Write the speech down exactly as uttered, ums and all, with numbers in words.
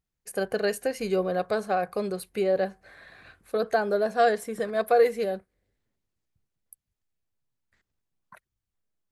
extraterrestres y yo me la pasaba con dos piedras frotándolas a ver si se me aparecían.